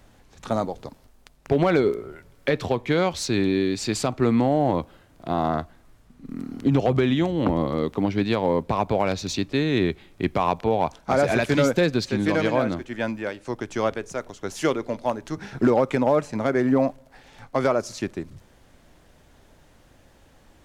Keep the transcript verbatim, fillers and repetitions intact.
C'est très important. Pour moi, le, être rocker, c'est, c'est simplement un, une rébellion, euh, comment je vais dire, euh, par rapport à la société et, et par rapport à, ah là, à la tristesse de ce qui nous environne. Ce que tu viens de dire, il faut que tu répètes ça, qu'on soit sûr de comprendre et tout. Le rock'n'roll, c'est une rébellion envers la société.